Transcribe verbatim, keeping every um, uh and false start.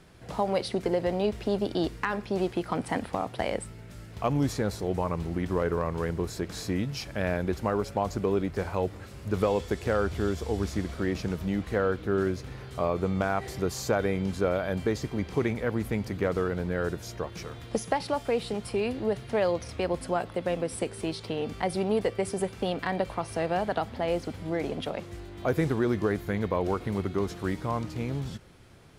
upon which we deliver new PvE and PvP content for our players. I'm Lucien Solban, I'm the lead writer on Rainbow Six Siege, and it's my responsibility to help develop the characters, oversee the creation of new characters, uh, the maps, the settings, uh, and basically putting everything together in a narrative structure. For Special Operation two, we were thrilled to be able to work with the Rainbow Six Siege team, as we knew that this was a theme and a crossover that our players would really enjoy. I think the really great thing about working with the Ghost Recon team